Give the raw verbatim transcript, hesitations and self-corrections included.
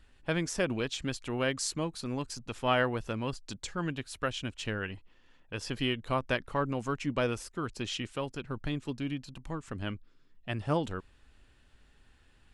Having said which, Mister Wegg smokes and looks at the fire with a most determined expression of charity, as if he had caught that cardinal virtue by the skirts as she felt it her painful duty to depart from him, and held her.